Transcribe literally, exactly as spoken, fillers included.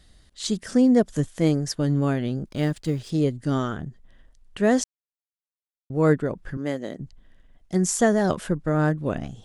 She cleaned up the things one morning after he had gone, dressed wardrobe permitted, and set out for Broadway.